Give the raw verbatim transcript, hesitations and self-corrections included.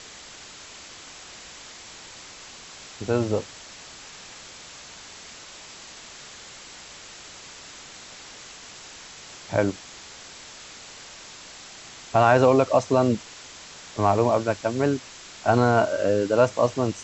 بالظبط. حلو. انا عايز اقول لك اصلا معلومه قبل ما اكمل. انا آه، درست اصلا